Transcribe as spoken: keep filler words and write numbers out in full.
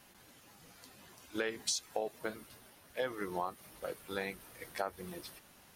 Leibs opened every one by playing a cabinet.